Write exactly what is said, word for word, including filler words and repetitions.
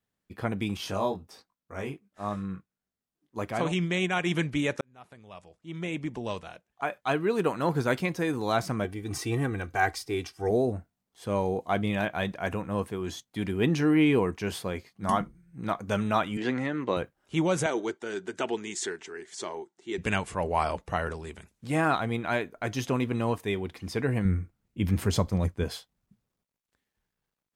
kind of being shelved, right? Um, like I so he may not even be at the nothing level. He may be below that. I, I really don't know because I can't tell you the last time I've even seen him in a backstage role. So I mean, I, I I don't know if it was due to injury or just like not not them not using him, but he was out with the, the double knee surgery, so he had been out for a while prior to leaving. Yeah, I mean, I, I just don't even know if they would consider him even for something like this.